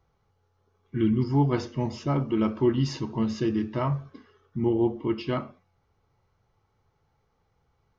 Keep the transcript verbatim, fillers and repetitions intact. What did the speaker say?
Le nouveau responsable de la police au Conseil d'État, Mauro Poggia.